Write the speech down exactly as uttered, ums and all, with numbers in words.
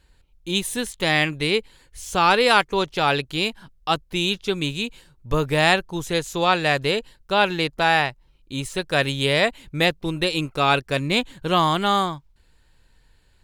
इस स्टैंड दे सारे ऑटो चालकें अतीत च मिगी बगैर कुसै सोआलै दे घर लेता ऐ, इस करियै में तुं'दे इन्कार कन्नै र्‌हान आं।